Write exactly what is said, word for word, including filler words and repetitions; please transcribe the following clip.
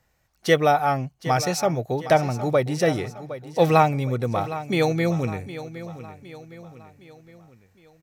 जेब्ला आं मासे साम'खौ दांनांगौ बायदि जायो, अब्ला आंनि मोदोमा मेव मेव मोनो।